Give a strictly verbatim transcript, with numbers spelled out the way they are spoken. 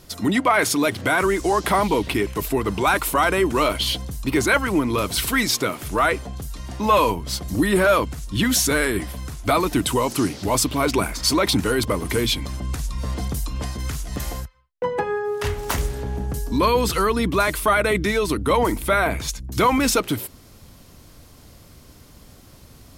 when you buy a Select battery or combo kit before the Black Friday rush. Because everyone loves free stuff, right? Lowe's, we help, you save. Valid through twelve three while supplies last. Selection varies by location. Lowe's early Black Friday deals are going fast. Don't miss up to